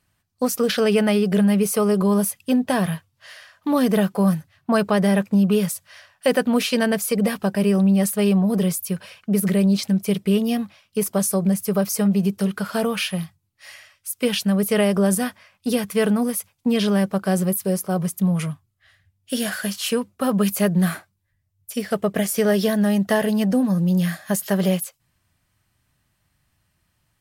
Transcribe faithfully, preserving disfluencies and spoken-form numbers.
— услышала я наигранно веселый голос Интара. «Мой дракон, мой подарок небес. Этот мужчина навсегда покорил меня своей мудростью, безграничным терпением и способностью во всем видеть только хорошее». Спешно вытирая глаза, я отвернулась, не желая показывать свою слабость мужу. «Я хочу побыть одна», — тихо попросила я, но Интар и не думал меня оставлять.